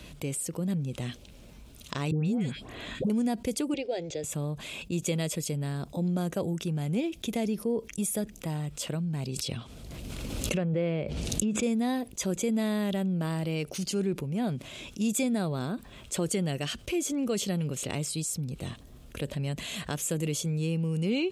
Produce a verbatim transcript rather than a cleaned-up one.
내쓰곤 합니다. 아이는 내 문 앞에 쪼그리고 앉아서 이제나 저제나 엄마가 오기만을 기다리고 있었다처럼 말이죠. 그런데 이제나 저제나란 말의 구조를 보면 이제나와 저제나가 합해진 것이라는 것을 알 수 있습니다. 그렇다면 앞서 들으신 예문을